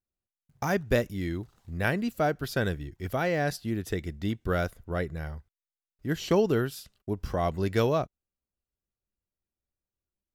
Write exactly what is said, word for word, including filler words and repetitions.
I bet you ninety-five percent of you, if I asked you to take a deep breath right now, your shoulders would probably go up.